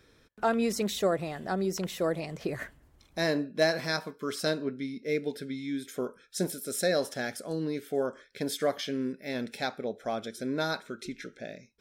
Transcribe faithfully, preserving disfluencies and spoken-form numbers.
I'm using shorthand. I'm using shorthand here. And that half a percent would be able to be used for, since it's a sales tax, only for construction and capital projects and not for teacher pay.